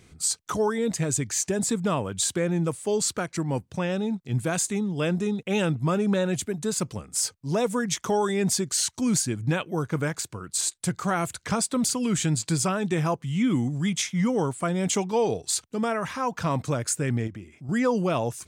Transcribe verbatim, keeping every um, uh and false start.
Corient has extensive knowledge spanning the full spectrum of planning, investing, lending, and money management disciplines. Leverage Corient's exclusive network of experts to craft custom solutions designed to help you reach your financial goals, no matter how complex they may be. Real wealth